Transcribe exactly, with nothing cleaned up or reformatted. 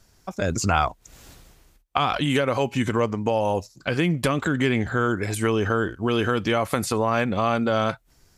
offense now. Uh, you got to hope you could run the ball. I think Dunker getting hurt has really hurt, really hurt the offensive line on uh,